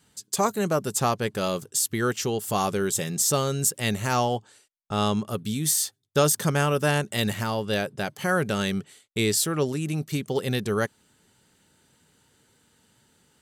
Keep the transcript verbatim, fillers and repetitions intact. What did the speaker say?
talking about the topic of spiritual fathers and sons and how um, abuse does come out of that and how that, that paradigm is sort of leading people in a direction